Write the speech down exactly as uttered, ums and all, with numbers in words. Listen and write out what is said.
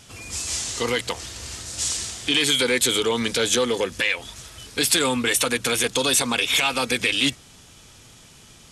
Correcto. Dile sus derechos, Durón, mientras yo lo golpeo. Este hombre está detrás de toda esa marejada de delito.